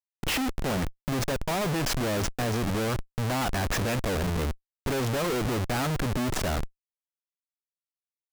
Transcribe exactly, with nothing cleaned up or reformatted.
Chief point was that all this was, as it were, not accidental in me, but as though it were bound to be so.